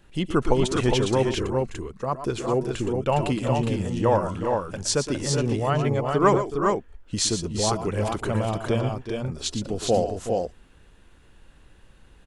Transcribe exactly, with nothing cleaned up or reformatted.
He proposed to hitch a rope to, rope to it, drop this rope to a donkey engine in the yard, and set the engine winding up the rope. He said the block would have to come out then, and the steeple fall.